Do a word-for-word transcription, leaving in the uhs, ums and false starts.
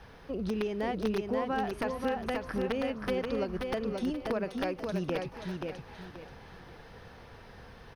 Елена Великова сарсырда кыры тулагыттан кийин коракка киирер.